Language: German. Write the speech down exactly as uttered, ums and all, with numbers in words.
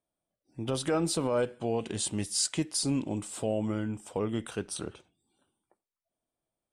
Das ganze Whiteboard ist mit Skizzen und Formeln vollgekritzelt.